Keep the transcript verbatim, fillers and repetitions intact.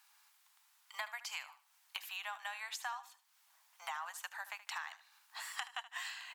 Number two, if you don't know yourself, now is the perfect time.